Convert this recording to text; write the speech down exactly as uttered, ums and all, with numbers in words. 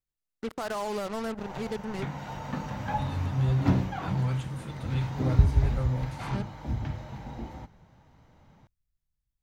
do farol lá, não lembro, Ilha do Medo. Ilha do Medo é um ótimo filme também, com várias reviravoltas.